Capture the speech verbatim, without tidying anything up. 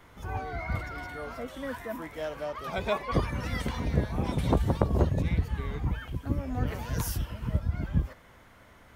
Freak out about this. I know. Jeez, dude. I'm gonna market this.